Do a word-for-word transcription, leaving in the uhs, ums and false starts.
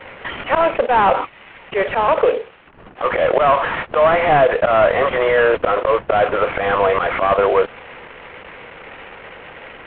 Tell us about your childhood. Okay, well, so I had uh, engineers on both sides of the family. My father was